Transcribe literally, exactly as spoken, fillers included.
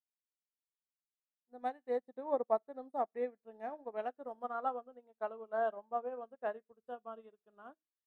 இந்த மாரி தேய்ச்சுட்டு ஒரு பத்து நிமிஷம் அப்படியே விட்டுருங்க. உங்க விளக்கு ரொம்ப நாளா வந்து நீங்க கழுவல, ரொம்பவே வந்து கரி புடிச்ச மாரி இருக்குன்னா,